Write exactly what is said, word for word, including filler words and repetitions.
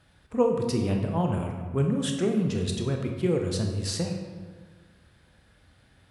Probity and honor were no strangers to Epicurus and his set.